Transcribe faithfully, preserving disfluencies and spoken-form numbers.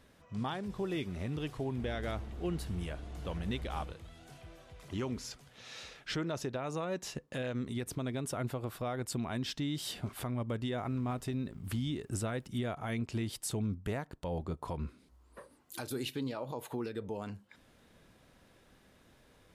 Meinem Kollegen Hendrik Hohenberger und mir, Dominik Abel. Jungs, schön, dass ihr da seid. Ähm, jetzt mal eine ganz einfache Frage zum Einstieg. Fangen wir bei dir an, Martin. Wie seid ihr eigentlich zum Bergbau gekommen? Also ich bin ja auch auf Kohle geboren.